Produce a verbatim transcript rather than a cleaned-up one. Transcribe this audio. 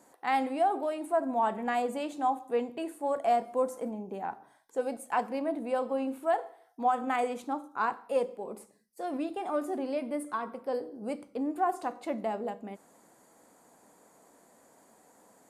and we are going for modernization of twenty-four airports in India. So with this agreement, we are going for modernization of our airports. So we can also relate this article with infrastructure development.